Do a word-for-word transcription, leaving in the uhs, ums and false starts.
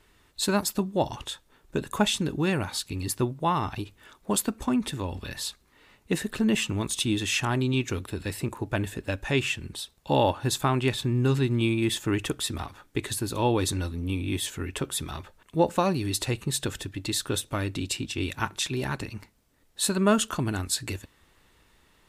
So that's the what, but the question that we're asking is the why. What's the point of all this? If a clinician wants to use a shiny new drug that they think will benefit their patients, or has found yet another new use for rituximab, because there's always another new use for rituximab, what value is taking stuff to be discussed by a D T G actually adding? So the most common answer given